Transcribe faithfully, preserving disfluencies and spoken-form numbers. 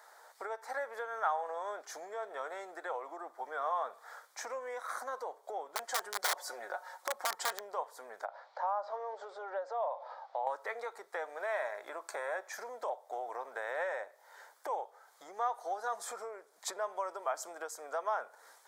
우리가 텔레비전에 나오는 중년 연예인들의 얼굴을 보면 주름이 하나도 없고 눈처짐도 없습니다. 또 볼처짐도 없습니다. 다 성형수술을 해서 어, 땡겼기 때문에 이렇게 주름도 없고, 그런데 또 이마 거상술을 지난번에도 말씀드렸습니다만